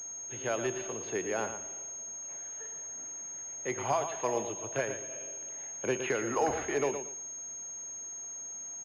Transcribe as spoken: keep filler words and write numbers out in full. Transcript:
twintig jaar lid van het C D A. Ik houd van onze partij. En ik geloof in ons.